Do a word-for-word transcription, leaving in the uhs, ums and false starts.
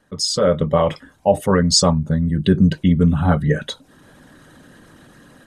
said about offering something you didn't even have yet.